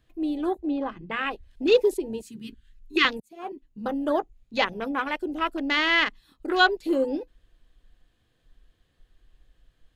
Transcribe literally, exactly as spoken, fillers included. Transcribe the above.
มีลูกมีหลานได้นี่คือสิ่งมีชีวิตอย่างเช่นมนุษย์อย่างน้องๆและคุณพ่อคุณแม่รวมถึง